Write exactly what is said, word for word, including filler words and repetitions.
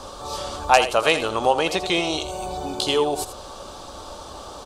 Aí, tá vendo? No momento que, em que eu